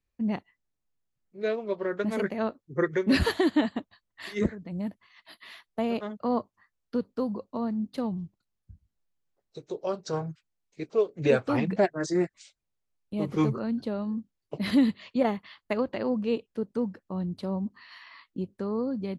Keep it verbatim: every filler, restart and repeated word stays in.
Enggak. Enggak, aku nggak pernah dengar. Mesin T O. Baru dengar. Iya. Baru dengar. T O tutug oncom. Tutug oncom. Itu diapain Kak masih? Ya tutug oncom. Ya, T U T U G tutug oncom. Itu jadi